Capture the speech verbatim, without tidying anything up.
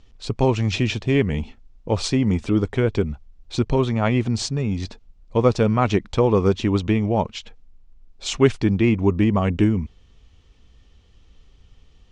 Supposing she should hear me, or see me through the curtain, supposing I even sneezed, or that her magic told her that she was being watched. Swift indeed would be my doom.